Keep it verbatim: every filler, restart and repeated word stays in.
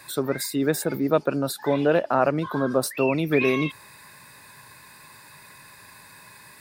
sovversive serviva per nascondere armi come bastoni, veleni